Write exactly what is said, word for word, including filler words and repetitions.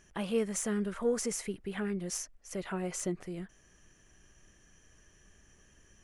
"I hear the sound of horses' feet behind us," said Hyacinthia.